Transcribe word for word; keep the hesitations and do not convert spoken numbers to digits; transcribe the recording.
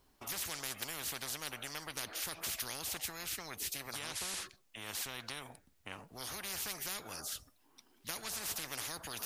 This one made the news, so it doesn't matter. Do you remember that Chuck Stroll situation with Stephen yes. Harper? Yes, I do. Yeah. Well, who do you think that was? That wasn't Stephen Harper.